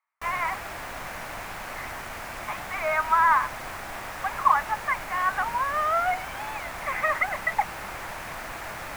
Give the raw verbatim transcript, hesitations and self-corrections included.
ไอ้เจมอ่ะมันขอฉันแต่งงานแล้วเว้ย